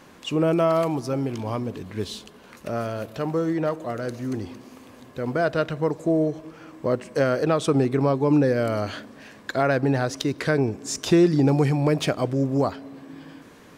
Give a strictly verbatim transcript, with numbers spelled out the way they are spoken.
Sunana Muzammil Muhammad Idris. Uh, tambayoyi na kwara biyu ne. Tambaya ta ta farko, uh, ina so mai girma gwamna ya ƙara mini haske kan skeli na muhimmancin abubuwa